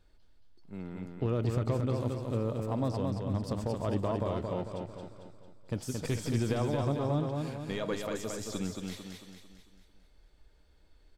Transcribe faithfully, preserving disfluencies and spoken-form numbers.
Mhm. Oder die verkaufen das auf, äh, auf Amazon, Amazon und haben es davor auf Alibaba gekauft. Kennst du, kriegst du diese Werbung auch? Nee, aber ich weiß, dass es so ein